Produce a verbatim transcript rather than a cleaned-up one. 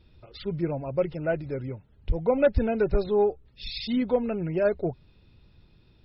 su birom a barkin ladi da riyon. To gwamnatin nan da ta zo shi gwamnan ya yi